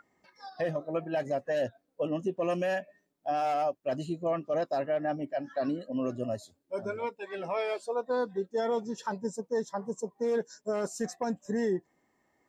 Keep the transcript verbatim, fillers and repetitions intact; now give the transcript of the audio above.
সেই সকলোবিলাক যাতে উন্নতি পলমে প্ৰাদেশিকৰণ কৰে তাৰ কাৰণে আমি কাণ টানি অনুৰোধ জনাইছোঁ। ধন্যবাদ থাকিল। হয়, আচলতে বি টি আৰৰ যি শান্তি চুক্তি শান্তি চুক্তিৰ ছিক্স পইণ্ট থ্ৰী